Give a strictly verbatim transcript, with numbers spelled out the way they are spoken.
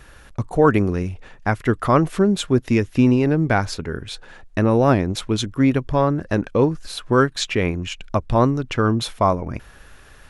Accordingly, after conference with the Athenian ambassadors, an alliance was agreed upon and oaths were exchanged upon the terms following.